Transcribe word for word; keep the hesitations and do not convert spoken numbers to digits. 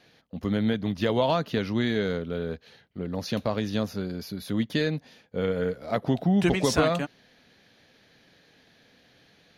On peut même mettre donc Diawara qui a joué euh, le, l'ancien Parisien ce, ce, ce week-end. Euh, Akwoku, pourquoi pas hein.